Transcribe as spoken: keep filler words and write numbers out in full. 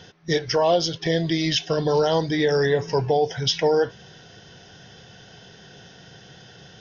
It draws attendees from around the area for both historic